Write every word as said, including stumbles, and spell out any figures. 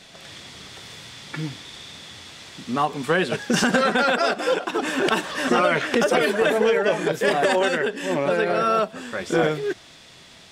Malcolm Fraser. Sorry. It's like the way around this order. I was like, oh, Christ.